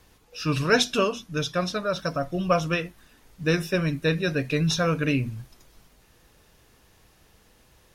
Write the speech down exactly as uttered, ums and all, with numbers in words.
Sus restos descansan en las Catacumbas B del cementerio de Kensal Green.